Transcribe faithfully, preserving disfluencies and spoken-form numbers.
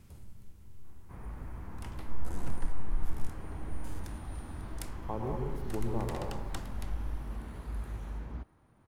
아니, 못 나가.